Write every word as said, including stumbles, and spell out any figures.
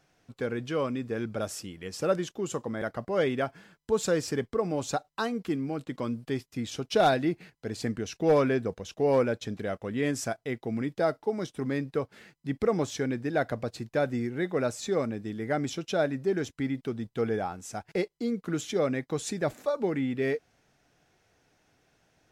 regioni del Brasile. Sarà discusso come la capoeira possa essere promossa anche in molti contesti sociali, per esempio scuole, dopo scuola, centri di accoglienza e comunità, come strumento di promozione della capacità di regolazione dei legami sociali, dello spirito di tolleranza e inclusione, così da favorire